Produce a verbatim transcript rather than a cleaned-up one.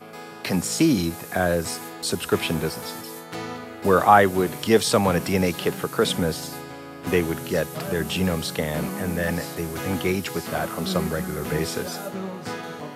conceived as subscription businesses, where I would give someone a D N A kit for Christmas, they would get their genome scan, and then they would engage with that on some regular basis.